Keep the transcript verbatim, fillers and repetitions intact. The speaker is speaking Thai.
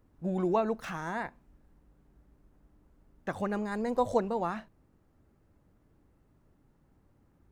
กูรู้ว่าลูกค้าแต่คนทำงานแม่งก็คนปะวะ